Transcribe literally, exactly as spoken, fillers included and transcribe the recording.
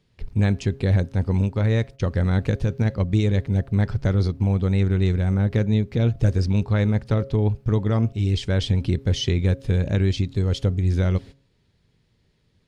Nem csökkenhetnek a munkahelyek, csak emelkedhetnek, a béreknek meghatározott módon évről évre emelkedniük kell, tehát ez munkahely megtartó program és versenyképességet erősítő vagy stabilizáló.